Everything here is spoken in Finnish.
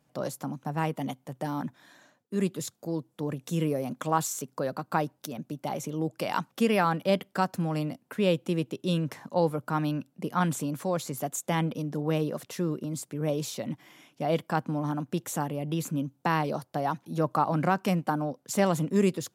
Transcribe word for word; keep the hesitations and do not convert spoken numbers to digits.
toista, mutta mä väitän, että tämä on yrityskulttuurikirjojen klassikko, joka kaikkien pitäisi lukea. Kirja on Ed Catmullin Creativity Incorporated. Overcoming the Unseen Forces That Stand in the Way of True Inspiration. Ja Ed Catmullhan on Pixar ja Disneyn pääjohtaja, joka on rakentanut sellaisen yritys